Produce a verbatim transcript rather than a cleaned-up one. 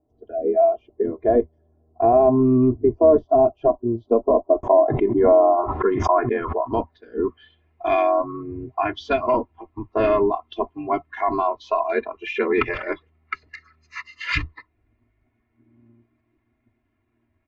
today uh, should be okay. Um, before I start chopping stuff up, I thought I'd give you a brief idea of what I'm up to. Um, I've set up the laptop and webcam outside. I'll just show you here.